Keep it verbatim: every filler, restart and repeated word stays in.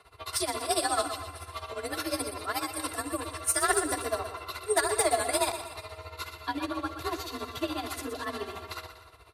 じゃねえよ。俺の部屋にもああやって看護たくさんあるんだけど、なんだよね。あれは私の敬愛するアニメ。